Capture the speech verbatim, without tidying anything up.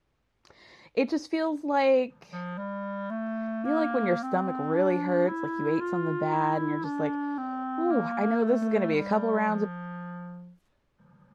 It just feels like, you know, like when your stomach really hurts, like you ate something bad and you're just like, ooh, I know this is going to be a couple rounds of